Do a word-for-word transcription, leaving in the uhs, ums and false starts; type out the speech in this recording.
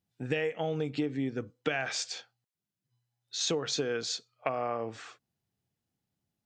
they only give you the best sources of